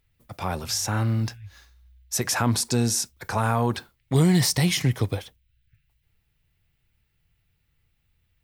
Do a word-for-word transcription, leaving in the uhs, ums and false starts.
a pile of sand, six hamsters, a cloud. We're in a stationery cupboard.